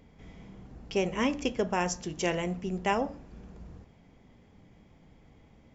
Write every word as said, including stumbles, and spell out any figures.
Can I take a bus to Jalan Pintau?